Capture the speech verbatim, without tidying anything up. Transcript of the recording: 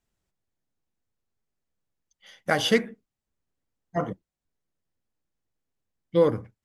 Ya şey, pardon, doğru.